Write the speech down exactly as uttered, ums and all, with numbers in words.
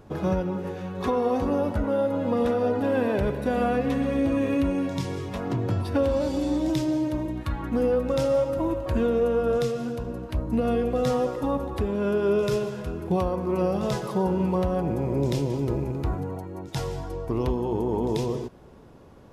ขอรักนั้นมาแนบใจฉันเมื่อมาพบเธอได้มาพบเจอความรักของมันโปรด